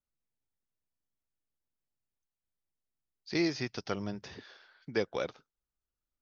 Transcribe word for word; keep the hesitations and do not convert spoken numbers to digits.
Sí, sí, totalmente. De acuerdo.